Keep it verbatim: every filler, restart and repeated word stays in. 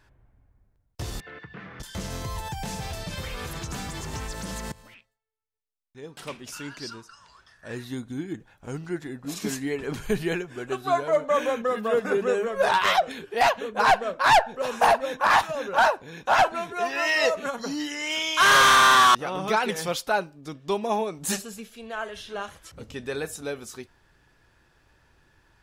Ja, komm, ich singe das. Also gut, hundert entwickeln. Ich habe gar nichts verstanden, du dummer Hund. Das ist die finale Schlacht. Okay, der letzte Level ist richtig.